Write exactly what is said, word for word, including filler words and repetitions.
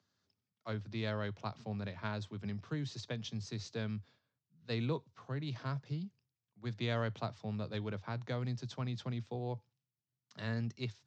over the aero platform that it has with an improved suspension system. They look pretty happy with the aero platform that they would have had going into twenty twenty-four. And if